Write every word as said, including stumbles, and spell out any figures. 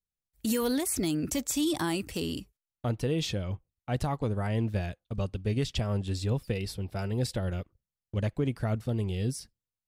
You're listening to T I P. On today's show, I talk with Ryan Vett about the biggest challenges you'll face when founding a startup, what equity crowdfunding is,